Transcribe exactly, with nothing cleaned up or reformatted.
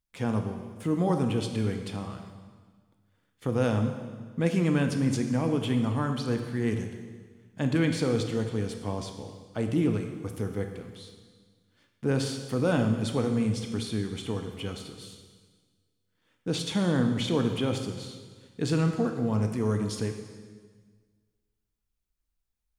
accountable through more than just doing time. For them, making amends means acknowledging the harms they've created, and doing so as directly as possible, ideally with their victims. This, for them, is what it means to pursue restorative justice. This term, restorative justice, is an important one at the Oregon State